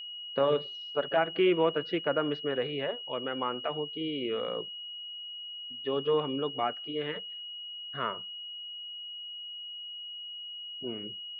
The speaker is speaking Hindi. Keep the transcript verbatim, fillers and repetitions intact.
तो सरकार की बहुत अच्छी कदम इसमें रही है, और मैं मानता हूँ कि अ, जो जो हम लोग बात किए हैं। हाँ। हम्म।